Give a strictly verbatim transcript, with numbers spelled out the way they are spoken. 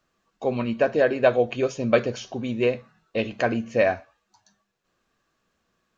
Komunitateari dagokio zenbait eskubide egikaritzea.